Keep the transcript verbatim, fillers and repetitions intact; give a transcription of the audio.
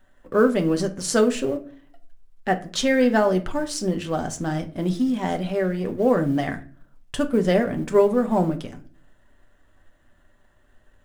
Irving was at the social at the Cherry Valley Parsonage last night, and he had Harriet Warren there. Took her there and drove her home again.